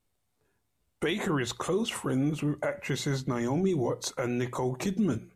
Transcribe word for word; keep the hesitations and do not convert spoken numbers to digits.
Baker is close friends with actresses Naomi Watts and Nicole Kidman.